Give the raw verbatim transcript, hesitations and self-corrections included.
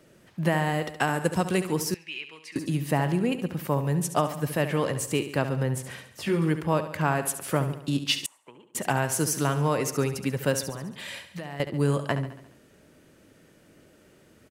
that uh, the public will soon be able to evaluate the performance of the federal and state governments through report cards from each state. Uh, so Selangor is going to be the first one that will un